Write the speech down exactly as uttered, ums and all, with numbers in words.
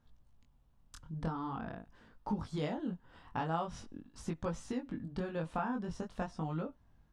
dans euh, courriel. Alors, c'est possible de le faire de cette façon-là.